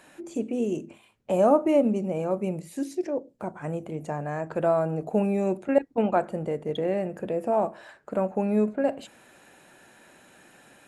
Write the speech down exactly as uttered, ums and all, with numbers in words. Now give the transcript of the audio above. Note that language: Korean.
팁이 에어비앤비는 에어비앤비 수수료가 많이 들잖아. 그런 공유 플랫폼 같은 데들은. 그래서 그런 공유 플랫